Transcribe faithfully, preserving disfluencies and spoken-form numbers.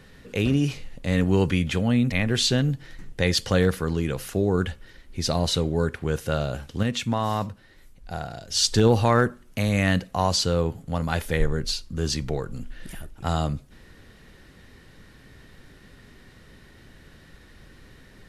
eighty, and we'll be joined Anderson, bass player for Lita Ford. He's also worked with uh, Lynch Mob, uh, Stillheart, and also one of my favorites, Lizzie Borden. Yeah. Um,